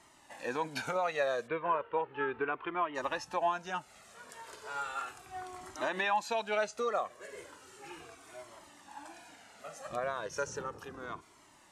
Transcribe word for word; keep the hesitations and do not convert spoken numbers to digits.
Et donc dehors, il y a, devant la porte de, de l'imprimeur, il y a le restaurant indien. Ouais, mais on sort du resto là. Voilà, et ça c'est l'imprimeur.